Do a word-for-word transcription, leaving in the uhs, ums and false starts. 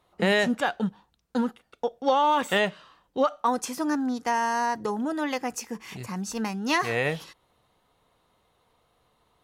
예. 진짜 어머 어머 어, 와. 예. 와. 어 죄송합니다. 너무 놀래가지고 예. 잠시만요. 예.